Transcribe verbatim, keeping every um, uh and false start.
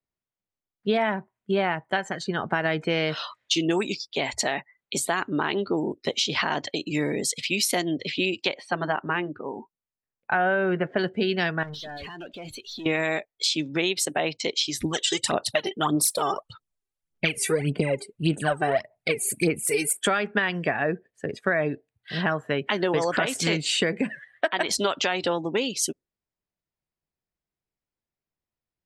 Yeah, yeah, that's actually not a bad idea. Do you know what you could get her? Is that mango that she had at yours. If you send if you get some of that mango Oh, the Filipino mango. She cannot get it here. She raves about it. She's literally talked about it non-stop. It's really good. You'd love it. It's it's it's dried mango, so it's fruit and healthy. I know all about it. In sugar. And it's not dried all the way, so